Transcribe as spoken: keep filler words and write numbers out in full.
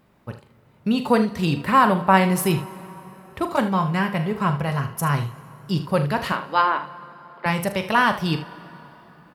มีคนถีบข้าลงไปนะสิทุกคนมองหน้ากันด้วยความประหลาดใจอีกคนก็ถามว่าใครจะไปกล้าถีบ